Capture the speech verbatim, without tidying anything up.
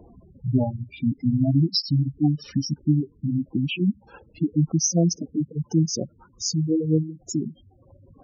While treating matters to improve physical education, he emphasized the importance of civil liberty.